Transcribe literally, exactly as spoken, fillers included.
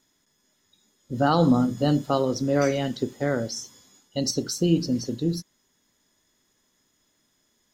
Valmont then follows Marianne to Paris and succeeds in seducing her.